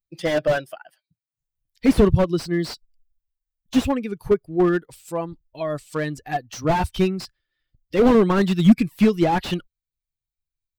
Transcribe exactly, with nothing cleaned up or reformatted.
Tampa in five. Hey, SodaPod listeners. Just want to give a quick word from our friends at DraftKings. They want to remind you that you can feel the action